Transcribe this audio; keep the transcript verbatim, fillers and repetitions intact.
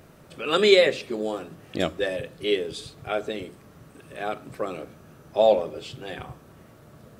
But let me ask you one yeah. that is, I think, out in front of all of us now.